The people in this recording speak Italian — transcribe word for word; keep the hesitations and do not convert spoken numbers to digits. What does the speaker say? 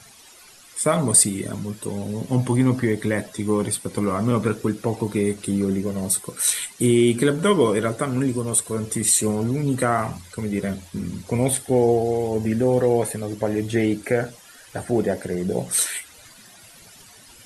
Salmo sì, è molto, un pochino più eclettico rispetto a loro, almeno per quel poco che, che io li conosco. E i Club Dogo in realtà non li conosco tantissimo, l'unica, come dire, mh, conosco di loro, se non sbaglio, Jake, la Furia credo,